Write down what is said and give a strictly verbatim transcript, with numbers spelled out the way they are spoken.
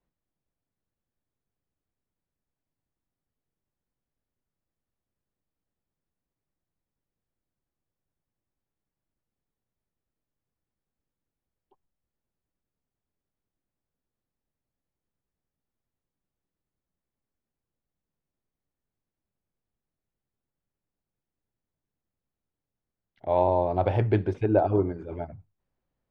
اه، انا بحب البسله قوي من زمان.